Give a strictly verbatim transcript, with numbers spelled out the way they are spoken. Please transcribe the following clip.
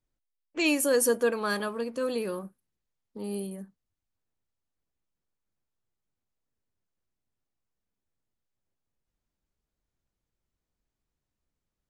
te hizo eso tu hermana porque te obligó. Mi vida.